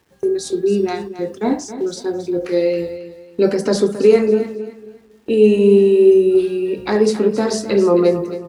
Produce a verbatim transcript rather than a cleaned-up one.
tiene su vida detrás, no sabes lo que, lo que está sufriendo y a disfrutar el momento.